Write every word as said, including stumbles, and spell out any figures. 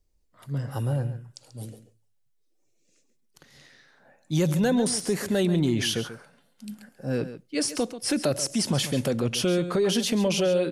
Amen. Amen. Jednemu z tych najmniejszych. Jest to cytat z Pisma Świętego. Czy kojarzycie może